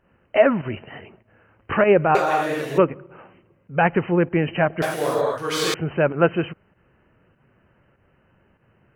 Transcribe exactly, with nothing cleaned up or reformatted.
Everything. Pray about it. Look, back to Philippians chapter four, verse six and seven. Let's just